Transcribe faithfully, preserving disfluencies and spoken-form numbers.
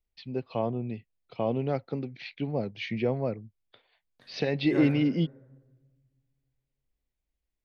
Şimdi Kanuni. Kanuni hakkında bir fikrin var, düşüncen var mı? Sence en iyi Yani ilk